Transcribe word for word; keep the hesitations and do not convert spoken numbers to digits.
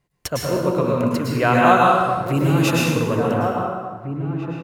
तपोपकपृथिव्याः विनाशं कुर्वन्तः।